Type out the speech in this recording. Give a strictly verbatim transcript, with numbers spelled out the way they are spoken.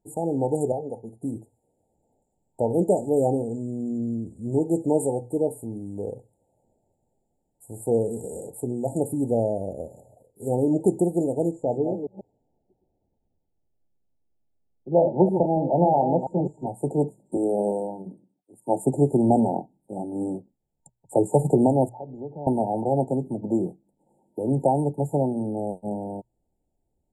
فعلا الموضوع هيبقى انجح بكتير. طب انت يعني من وجهة نظرك كده في ال في في, في اللي احنا فيه ده، يعني ممكن تلغي الاغاني الشعبيه؟ لا بص، انا انا عن نفسي مش مع فكره آه، مش مع فكره المنع. يعني فلسفه المنع في حد ذاتها ما- عمرها ما كانت مجديه. لان انت عندك مثلا آه،